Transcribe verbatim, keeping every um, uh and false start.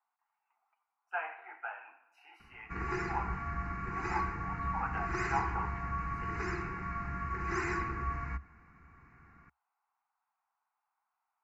在日本，其写实作品有不错的销售成绩。